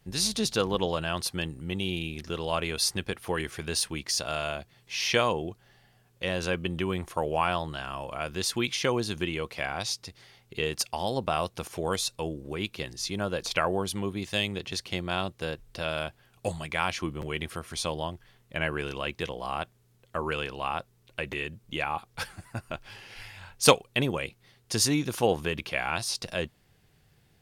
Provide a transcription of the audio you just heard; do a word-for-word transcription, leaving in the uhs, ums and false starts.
This is just a little announcement, mini little audio snippet for you for this week's uh, show, as I've been doing for a while now. Uh, this week's show is a video cast. It's all about The Force Awakens. You know that Star Wars movie thing that just came out that, uh, oh my gosh, we've been waiting for for so long, and I really liked it a lot. A really a lot. I did, yeah. So anyway, to see the full vidcast, uh,